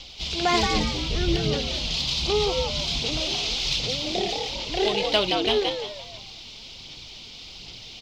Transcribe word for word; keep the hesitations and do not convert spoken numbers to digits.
Ahorita, ahorita.